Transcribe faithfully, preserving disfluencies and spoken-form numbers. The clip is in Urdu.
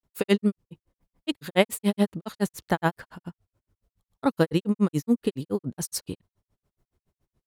فلم میں ایک غیر صحت بخش اسپتال تھا اور غریب مریضوں کے لیے اداس کیا۔